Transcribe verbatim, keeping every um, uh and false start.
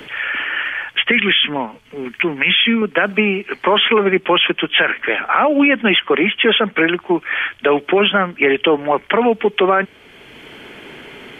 Stigli smo u tu misiju da bi proslavili posvetu crkve, a ujedno iskoristio sam priliku da upoznam, jer je to moje prvo putovanje